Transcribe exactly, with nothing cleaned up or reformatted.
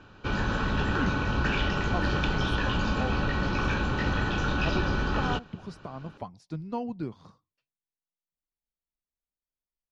hebben totaal toegestane vangsten nodig.